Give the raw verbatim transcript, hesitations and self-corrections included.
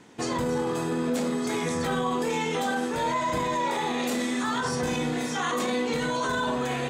Please don't be afraid. I'll sleep beside you always.